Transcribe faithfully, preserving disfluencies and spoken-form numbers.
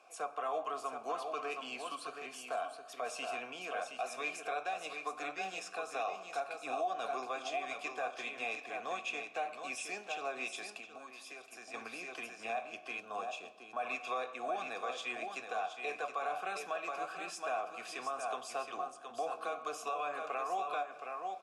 прообразом Господа Иисуса Христа, Спаситель мира, о своих страданиях и погребении сказал: «Как Иона был в чреве кита три дня и три ночи, так и Сын Человеческий будет в сердце земли три дня и три ночи». Молитва Ионы в чреве кита — это парафраз молитвы Христа в Гефсиманском саду. Бог как бы словами пророка